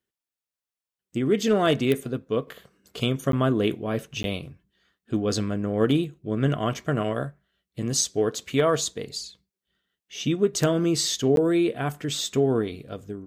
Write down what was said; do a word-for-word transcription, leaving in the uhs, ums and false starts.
The original idea for the book came from my late wife, Jane, who was a minority woman entrepreneur in the sports P R space. She would tell me story after story of the